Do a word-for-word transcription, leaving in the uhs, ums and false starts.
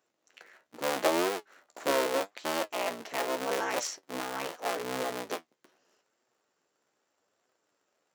Gyudon, Korokke and Caramelized Maui Onion Dip.